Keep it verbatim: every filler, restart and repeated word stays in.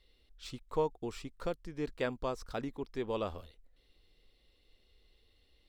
শিক্ষক ও শিক্ষার্থীদের ক্যাম্পাস খালি করতে বলা হয়।